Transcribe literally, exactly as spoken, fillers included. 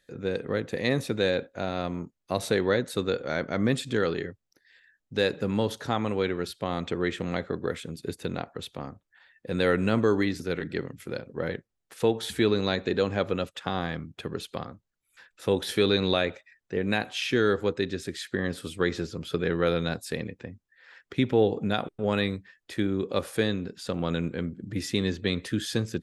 that, right, to answer that, um, I'll say, right, so that I, I mentioned earlier that the most common way to respond to racial microaggressions is to not respond. And there are a number of reasons that are given for that, right? Folks feeling like they don't have enough time to respond. Folks feeling like they're not sure if what they just experienced was racism, so they'd rather not say anything. People not wanting to offend someone and, and be seen as being too sensitive